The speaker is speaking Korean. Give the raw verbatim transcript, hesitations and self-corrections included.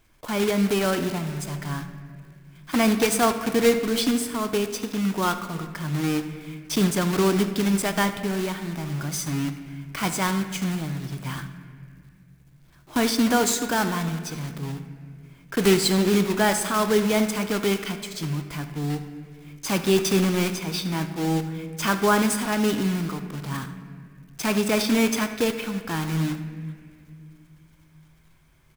관련되어 일하는 자가 하나님께서 그들을 부르신 사업의 책임과 거룩함을 진정으로 느끼는 자가 되어야 한다는 것은 가장 중요한 일이다. 훨씬 더 수가 많을지라도 그들 중 일부가 사업을 위한 자격을 갖추지 못하고 자기의 재능을 자신하고 자고하는 사람이 있는 것보다 자기 자신을 작게 평가하는